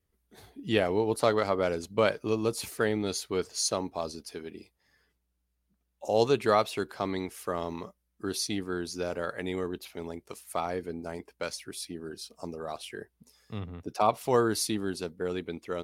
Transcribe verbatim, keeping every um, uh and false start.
Yeah, we'll, we'll talk about how bad it is, but l- let's frame this with some positivity. All the drops are coming from receivers that are anywhere between like the five and ninth best receivers on the roster. Mm-hmm. The top four receivers have barely been thrown